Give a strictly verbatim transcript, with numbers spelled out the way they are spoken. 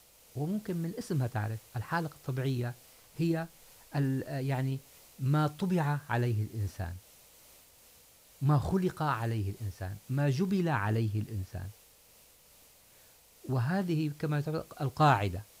وممكن من اسمها تعرف الحالقة الطبيعية هي يعني ما طبع عليه الإنسان، ما خلق عليه الإنسان، ما جبل عليه الإنسان. وهذه كما تعرف القاعدة